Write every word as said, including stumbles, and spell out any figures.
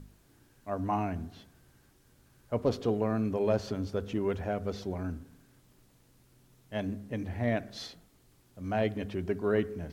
our minds. Help us to learn the lessons that you would have us learn and enhance the magnitude, the greatness